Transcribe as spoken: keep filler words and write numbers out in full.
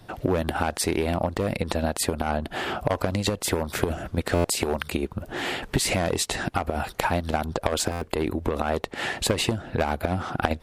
U N H C R und der Internationalen Organisation für Migration geben. Bisher ist aber kein Land außerhalb der E U bereit, solche Lager einzurichten.